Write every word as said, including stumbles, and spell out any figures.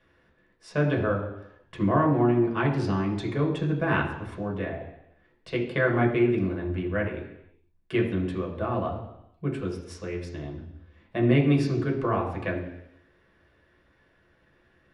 said to her, "Tomorrow morning I design to go to the bath before day. Take care my bathing linen be ready. Give them to Abdallah," which was the slave's name, "and make me some good broth again."